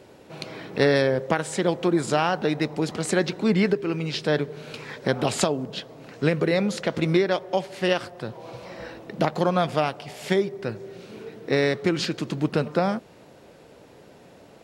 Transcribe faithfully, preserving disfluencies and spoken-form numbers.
é, para ser autorizada e depois para ser adquirida pelo Ministério é, da Saúde. Lembremos que a primeira oferta da Coronavac feita é, pelo Instituto Butantan